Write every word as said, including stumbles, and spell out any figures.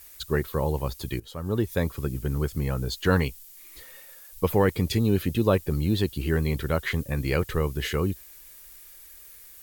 It's great for all of us to do. So I'm really thankful that you've been with me on this journey. Before I continue, if you do like the music you hear in the introduction and the outro of the show, you